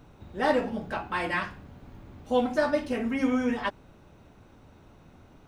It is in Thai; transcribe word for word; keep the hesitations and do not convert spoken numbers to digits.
แล้วเดี๋ยวผมกลับไปนะผมจะไปเขียนรีวิวใน